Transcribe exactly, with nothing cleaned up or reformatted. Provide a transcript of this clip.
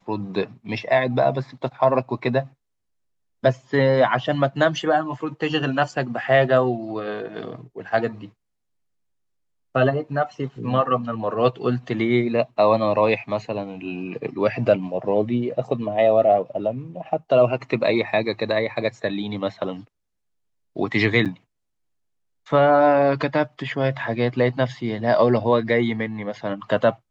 المفروض مش قاعد بقى بس بتتحرك وكده. بس عشان ما تنامش بقى المفروض تشغل نفسك بحاجة و... والحاجات دي. فلقيت نفسي في مرة من المرات قلت ليه لأ، وأنا رايح مثلا ال- الوحدة المرة دي آخد معايا ورقة وقلم، حتى لو هكتب أي حاجة كده، أي حاجة تسليني مثلا وتشغلني. فكتبت شوية حاجات، لقيت نفسي لا أقول هو جاي مني، مثلا كتبت